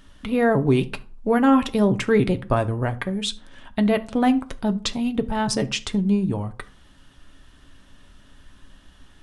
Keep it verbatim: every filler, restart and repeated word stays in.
Dear Week were not ill-treated by the wreckers, and at length obtained a passage to New York.